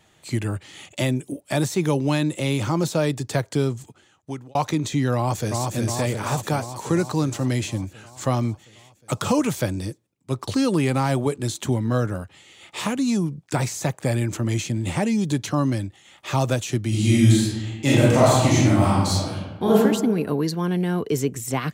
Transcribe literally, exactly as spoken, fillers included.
And Adesigo, when a homicide detective would walk into your office, office and say, office, I've got office, critical office, information office, from a co-defendant, but clearly an eyewitness to a murder, how do you dissect that information? And how do you determine how that should be used in the prosecution of a homicide? Well, the first thing we always want to know is exactly